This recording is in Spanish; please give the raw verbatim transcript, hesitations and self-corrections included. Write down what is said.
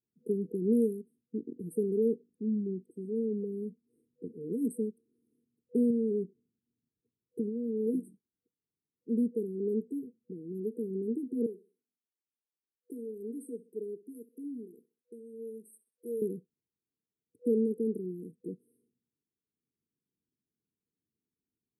compañía, haciéndole muchísimo más pequeñazo, y todo es literalmente, no literalmente, pero creando su propia tumba. Es que, que no controla esto.